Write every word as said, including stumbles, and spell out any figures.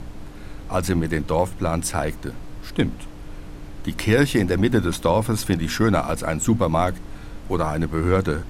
Als er mir den Dorfplan zeigte. Stimmt. Die Kirche in der Mitte des Dorfes finde ich schöner als ein Supermarkt oder eine Behörde